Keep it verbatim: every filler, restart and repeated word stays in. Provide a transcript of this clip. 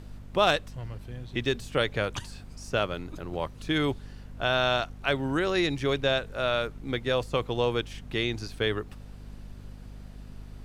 But he did strike out seven and walk two. Uh, I really enjoyed that. Uh, Miguel Sokolovic gains his favorite